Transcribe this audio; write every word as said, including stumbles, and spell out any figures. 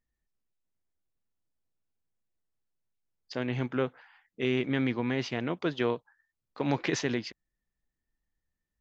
O sea, un ejemplo, eh, mi amigo me decía, no, pues yo como que selecciono